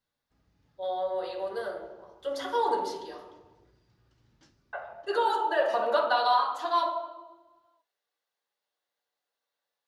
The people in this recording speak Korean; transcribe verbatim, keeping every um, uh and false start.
어, 이거는 좀 차가운 음식이야. 뜨거운데 담갔다가 차가